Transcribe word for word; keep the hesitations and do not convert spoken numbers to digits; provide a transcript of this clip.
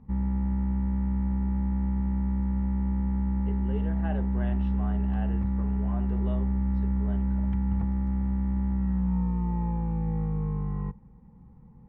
It later had a branch line added from Wandolo to Glencoe.